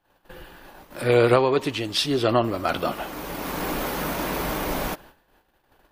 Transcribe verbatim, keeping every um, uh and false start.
روابط جنسی زنان و مردان.